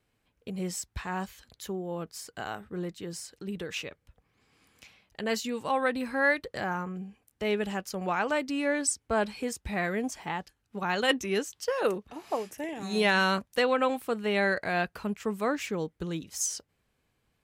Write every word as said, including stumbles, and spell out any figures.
in his path towards uh, religious leadership. And as you've already heard, um, David had some wild ideas, but his parents had wild ideas too. Oh, damn. Yeah, they were known for their uh, controversial beliefs.